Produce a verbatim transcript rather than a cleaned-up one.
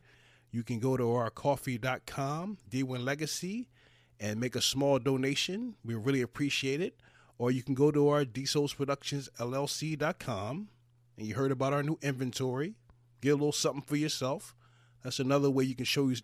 You can go to our coffee dot com, D one Legacy, and make a small donation. We really appreciate it. Or you can go to our D Souls Productions L L C dot com, and you heard about our new inventory. Get a little something for yourself. That's another way you can show